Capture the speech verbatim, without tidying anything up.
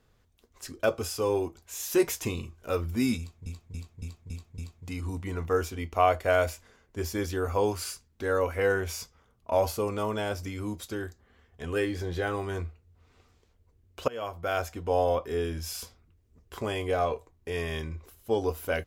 to episode sixteen of the D-Hoop University podcast. This is your host, Daryl Harris, also known as the Hoopster. And ladies and gentlemen, playoff basketball is playing out in full effect